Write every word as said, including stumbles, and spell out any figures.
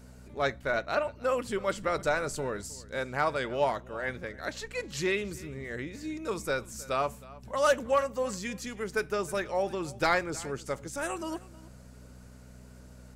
like that. I don't know too much about dinosaurs and how they walk or anything. I should get James in here. He's, he knows that stuff. Or like one of those YouTubers that does like all those dinosaur stuff, because I don't know.